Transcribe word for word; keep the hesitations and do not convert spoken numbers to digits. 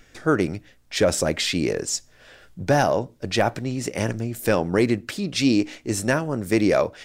hurting just like she is. Belle, a Japanese anime film rated P G, is now on video,